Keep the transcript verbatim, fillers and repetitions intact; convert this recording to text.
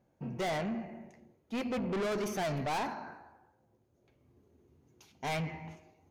then keep it below the sign bar and